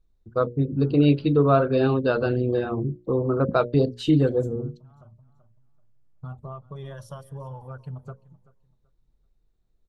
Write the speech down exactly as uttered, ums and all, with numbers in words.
काफी, लेकिन एक ही दो बार गया हूँ, ज्यादा नहीं गया हूँ, तो मतलब काफी अच्छी जगह है। अच्छा। हाँ तो आपको ये एहसास हुआ होगा कि मतलब